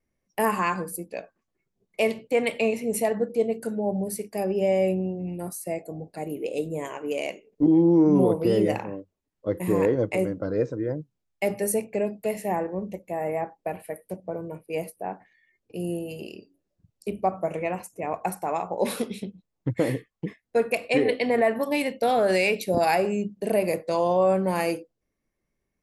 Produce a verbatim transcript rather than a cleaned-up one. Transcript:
Ajá, justito. Él tiene, ese álbum tiene como música bien, no sé, como caribeña, bien Uh, ok, movida. ajá. Ok, Ajá. me, me en- parece bien. Entonces creo que ese álbum te quedaría perfecto para una fiesta y, y para perrear hasta, hasta abajo. Porque en, Sí, en el álbum hay de todo, de hecho, hay reggaetón, hay